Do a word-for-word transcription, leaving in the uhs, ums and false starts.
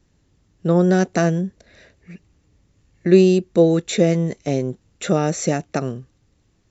Lorna Tan Lui Pao Chuen and Chau Sik Ting